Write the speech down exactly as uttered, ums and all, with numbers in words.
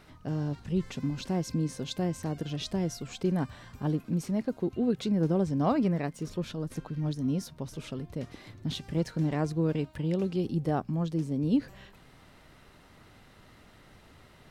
uh, pričamo, šta je smisao, šta je sadržaj, šta je suština, ali mi se nekako uvek čini da dolaze nove generacije slušalaca koji možda nisu poslušali te naše prethodne razgovore i priloge i da možda i za njih